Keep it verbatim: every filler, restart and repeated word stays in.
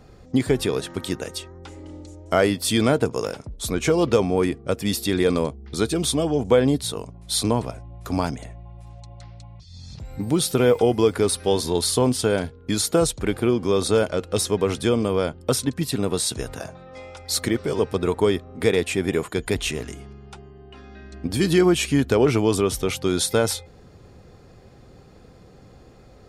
Не хотелось покидать. А идти надо было. Сначала домой, отвезти Лену, затем снова в больницу, снова к маме. Быстрое облако сползло с солнца, и Стас прикрыл глаза от освобожденного, ослепительного света. Скрипела под рукой горячая веревка качелей. Две девочки того же возраста, что и Стас,